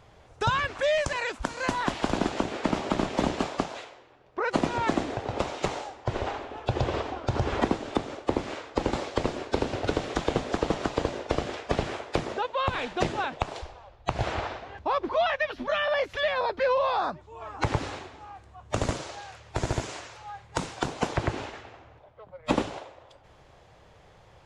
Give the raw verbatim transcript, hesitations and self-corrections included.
Там пидоры вперед! Прыгай! Давай, давай! Обходим справа и слева, бегом!